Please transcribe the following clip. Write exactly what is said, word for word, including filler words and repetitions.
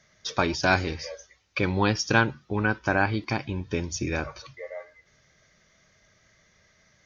Los paisajes, que muestran una trágica intensidad.